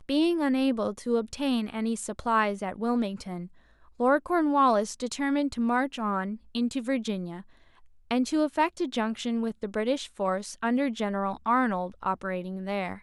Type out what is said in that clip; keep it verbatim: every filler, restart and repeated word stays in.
Being unable to obtain any supplies at Wilmington, Lord Cornwallis determined to march on into Virginia and to effect a junction with the British force under General Arnold operating there.